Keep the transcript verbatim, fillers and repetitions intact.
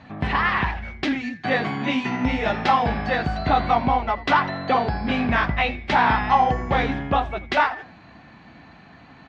Tired, please just leave me alone. Just cause I'm on the block don't mean I ain't tired. Always bust a Glock.